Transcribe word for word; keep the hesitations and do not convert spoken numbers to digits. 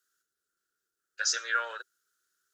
Casemiro